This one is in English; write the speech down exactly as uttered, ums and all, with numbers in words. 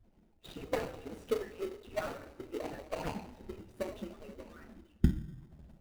She found historical geography at exceptionally boring.